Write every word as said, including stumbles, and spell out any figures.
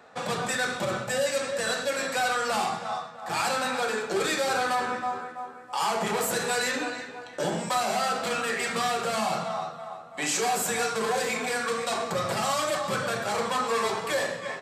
പ്രത്യേകം തിരഞ്ഞെടുക്കാനുള്ള കാരണങ്ങളിൽ ഒരു കാരണം ആ ദിവസങ്ങളിൽ വിശ്വാസികൾ നിർവഹിക്കേണ്ടുന്ന പ്രധാനപ്പെട്ട കർമ്മങ്ങളൊക്കെ